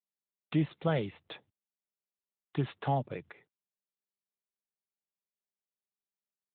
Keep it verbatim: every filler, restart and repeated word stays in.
displaced, dystopic.